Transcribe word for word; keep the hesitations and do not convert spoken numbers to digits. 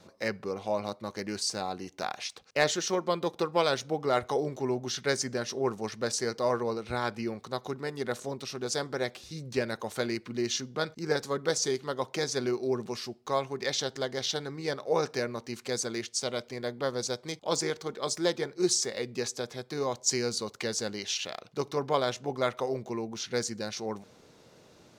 ebből hallhatnak egy összeállítást. Elsősorban doktor Balázs Boglárka onkológus rezidens orvos beszélt arról rádiónknak, hogy mennyire fontos, hogy az emberek higgyenek a felépülésükben, illetve hogy beszéljék meg a kezelő orvosukkal, hogy esetlegesen milyen alternatív kezelést szeretnének bevezetni, azért, hogy az legyen összeegyeztethető a célzott kezeléssel. doktor Balázs Boglárka onkológus rezidens orvos.